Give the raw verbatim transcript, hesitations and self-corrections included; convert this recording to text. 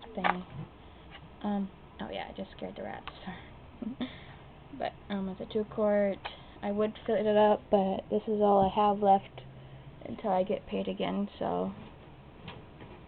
thingy. Um, oh yeah, I just scared the rats. Sorry. But um, it's a two quart. I would fill it up, but this is all I have left until I get paid again. So